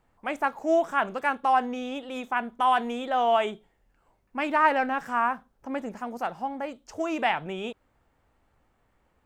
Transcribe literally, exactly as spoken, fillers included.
ไม่สักครู่ค่ะหนูต้องการตอนนี้รีฟันตอนนี้เลยไม่ได้แล้วนะคะทำไมถึงทำความสะอาดห้องได้ชุยแบบนี้